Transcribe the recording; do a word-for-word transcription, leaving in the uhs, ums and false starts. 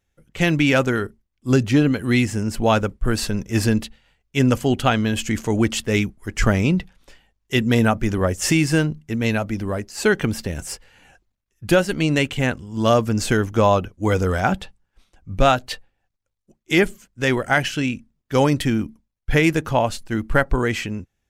can be other legitimate reasons why the person isn't in the full-time ministry for which they were trained. It may not be the right season. It may not be the right circumstance. Doesn't mean they can't love and serve God where they're at. But if they were actually going to pay the cost through preparation